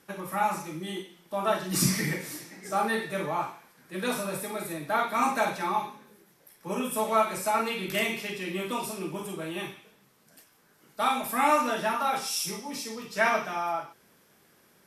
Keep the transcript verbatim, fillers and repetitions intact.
그 프랑스 그 미 돈다지 그 산에 들어와. 데려서 세면서 다 강타 장 보루 소과 그 산에 그 갱케지 뉴동선 고주가요. 당 프랑스 자다 쉬고 쉬고 자다